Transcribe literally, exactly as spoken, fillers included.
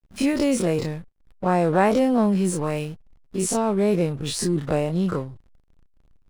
Few days later, while riding on his way, he saw a raven pursued by an eagle.